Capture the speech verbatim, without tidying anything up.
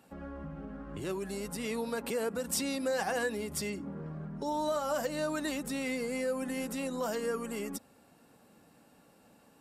يا وليدي وما كابرتي ما عانيتي، الله يا وليدي يا وليدي الله يا وليدي.